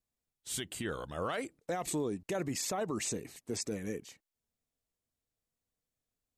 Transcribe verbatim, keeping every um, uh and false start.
secure. Am I right? Absolutely. Got to be cyber safe this day and age.